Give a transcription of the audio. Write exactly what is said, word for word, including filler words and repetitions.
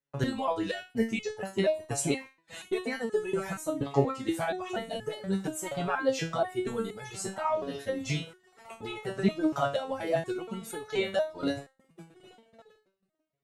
المعضلات نتيجة اختلاف التسليح. يأتي هذا التمرين حرصا بقوة دفاع البحرين الدائم للتنسيق مع الأشقاء في دول مجلس التعاون الخليجي لتدريب القادة وهيئات الركن في القيادات